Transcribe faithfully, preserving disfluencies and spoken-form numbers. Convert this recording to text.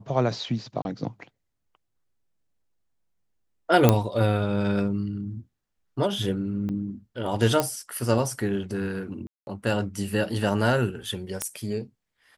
rapport à la Suisse, par exemple? Alors, euh, moi j'aime. Alors déjà, ce qu'il faut savoir, c'est que de... en période d'hiver hivernale, j'aime bien skier.